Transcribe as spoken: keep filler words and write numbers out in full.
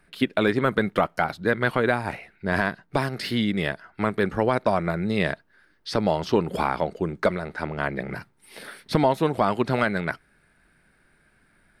คิดอะไรที่มันเป็นตรรกะได้ไม่ค่อยได้นะฮะบางทีเนี่ยมันเป็นเพราะว่าตอนนั้นเนี่ยสมองส่วนขวาของคุณกำลังทำงานอย่างหนักสมองส่วนขวาของคุณทำงานอย่างหนัก